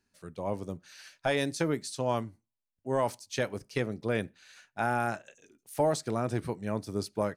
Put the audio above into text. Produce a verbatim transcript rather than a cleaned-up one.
for a dive with them. Hey, in two weeks' time, we're off to chat with Kevin Glenn. Uh, Forrest Galante put me onto this bloke.